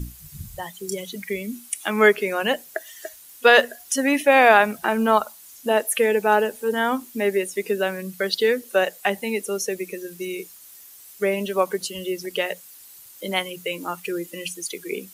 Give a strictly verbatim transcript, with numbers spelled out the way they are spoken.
that is yet a dream. I'm working on it. But to be fair, I'm I'm not that scared about it for now. Maybe it's because I'm in first year, but I think it's also because of the range of opportunities we get in anything after we finish this degree.